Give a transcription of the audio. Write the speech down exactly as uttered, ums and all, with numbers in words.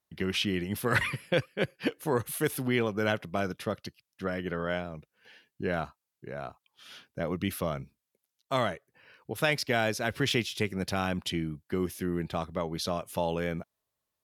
negotiating for for a fifth wheel and then have to buy the truck to drag it around. Yeah, yeah, that would be fun. All right. Well, thanks, guys. I appreciate you taking the time to go through and talk about what we saw at Fall In.